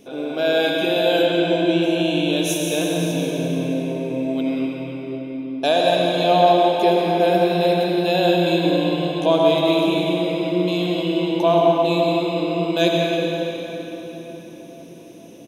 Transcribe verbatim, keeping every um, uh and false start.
ما كانوا به يستهزئون ألم يروا كم أهلكنا من قبلهم من قرن